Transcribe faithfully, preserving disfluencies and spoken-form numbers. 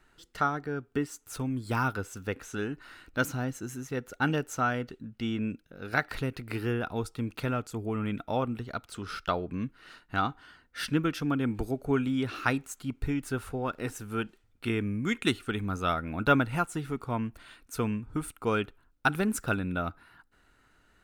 Tage bis zum Jahreswechsel. Das heißt, es ist jetzt an der Zeit, den Raclette-Grill aus dem Keller zu holen und ihn ordentlich abzustauben. Ja, schnibbelt schon mal den Brokkoli, heizt die Pilze vor. Es wird gemütlich, würde ich mal sagen. Und damit herzlich willkommen zum Hüftgold Adventskalender.